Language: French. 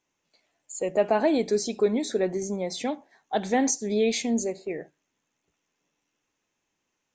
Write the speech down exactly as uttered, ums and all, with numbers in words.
Cet appareil est aussi connu sous la désignation Advanced Aviation Zephyr.